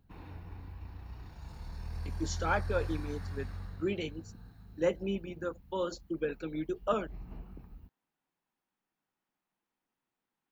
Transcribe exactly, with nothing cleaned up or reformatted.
If you start your emails with greetings, let me be the first to welcome you to Earth.